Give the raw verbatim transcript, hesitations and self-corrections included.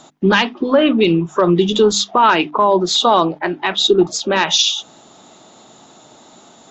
Nick Levin from Digital Spy called the song an absolute smash.